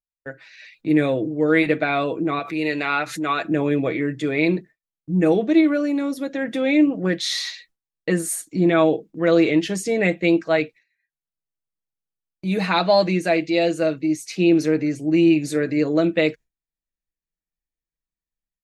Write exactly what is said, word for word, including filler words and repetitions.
you know, worried about not being enough, not knowing what you're doing. Nobody really knows what they're doing, which is, you know, really interesting. I think like you have all these ideas of these teams or these leagues or the Olympics